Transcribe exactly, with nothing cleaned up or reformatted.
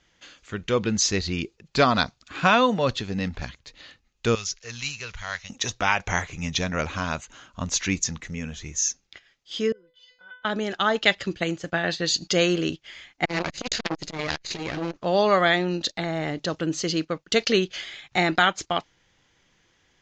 For Dublin City. Donna, how much of an impact does illegal parking, just bad parking in general, have on streets and communities? Huge. I mean, I get complaints about it daily, um, a few times a day actually, I mean, all around uh, Dublin City, but particularly um, bad spots.